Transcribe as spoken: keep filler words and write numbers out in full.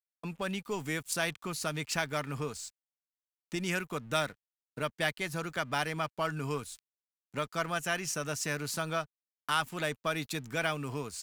कम्पनीको वेबसाइटको समीक्षा गर्नुहोस्, तिनीहरूको दर र प्याकेजहरूका बारेमा पढ्नुहोस् र कर्मचारी सदस्यहरूसँग आफूलाई परिचित गराउनुहोस्।